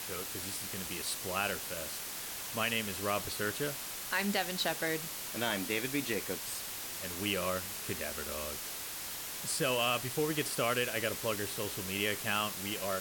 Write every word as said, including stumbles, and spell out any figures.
coat because this is going to be a splatter fest. My name is Rob Basercha. I'm Devin Shepard. And I'm David B. Jacobs. And we are Cadaver Dogs. So uh, before we get started, I got to plug our social media account. We are